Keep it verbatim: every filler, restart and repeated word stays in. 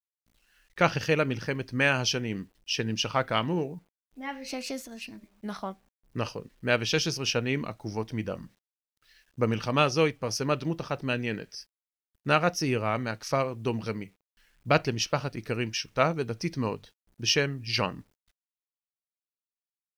כך החלה מלחמת מאה השנים, שנמשכה כאמור מאה ושש עשרה שנים. נכון. נכון, מאה ושש עשרה שנים עקובות מדם. במלחמה הזו התפרסמה דמות אחת מעניינת. נערה צעירה מהכפר דומרמי, בת למשפחת איכרים פשוטה ודתית מאוד, בשם ז'אן.